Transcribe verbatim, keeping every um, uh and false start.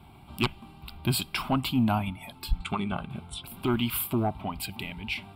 Yep. This is a twenty-nine hit. twenty-nine hits. thirty-four points of damage.